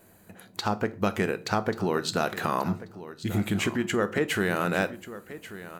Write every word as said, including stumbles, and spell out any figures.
topic bucket at topic lords dot com. You can contribute to our Patreon at